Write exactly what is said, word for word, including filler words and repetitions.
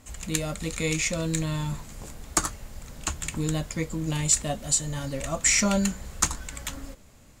the application uh, will not recognize that as another option.